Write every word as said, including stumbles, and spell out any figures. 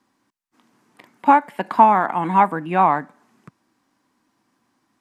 Park the car on Harvard Yard.